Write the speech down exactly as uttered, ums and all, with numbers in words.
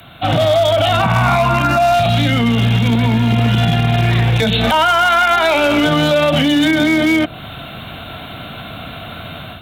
Lord, I love you. Yes, I